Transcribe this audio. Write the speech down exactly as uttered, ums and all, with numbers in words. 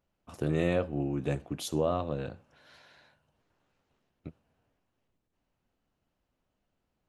partenaire ou d'un coup de soir. euh.